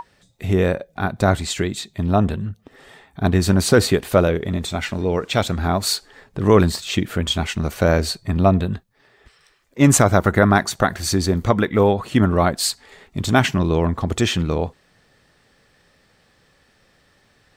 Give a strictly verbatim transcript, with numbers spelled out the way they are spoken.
here at Doughty Street in London, and is an Associate Fellow in International Law at Chatham House, the Royal Institute for International Affairs in London. In South Africa, Max practices in public law, human rights, international law and competition law.